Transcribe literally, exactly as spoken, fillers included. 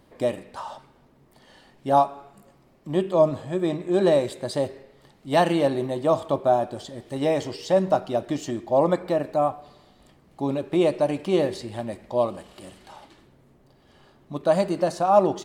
kertaa. Ja nyt on hyvin yleistä se järjellinen johtopäätös, että Jeesus sen takia kysyy kolme kertaa, kun Pietari kielsi hänet kolme kertaa. Mutta heti tässä aluksi